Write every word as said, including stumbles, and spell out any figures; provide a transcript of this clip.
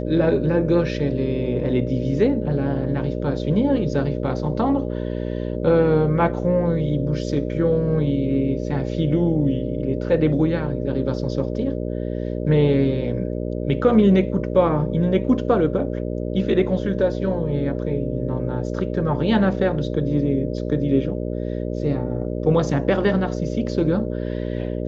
La, la gauche, elle est, elle est divisée, elle, elle n'arrive pas à s'unir, ils n'arrivent pas à s'entendre. Euh, Macron, il bouge ses pions, il, c'est un filou, il, il est très débrouillard, il arrive à s'en sortir. Mais, mais comme il n'écoute pas, il n'écoute pas le peuple, il fait des consultations et après il n'en a strictement rien à faire de ce que disent, ce que disent les gens. C'est un, pour moi, c'est un pervers narcissique, ce gars.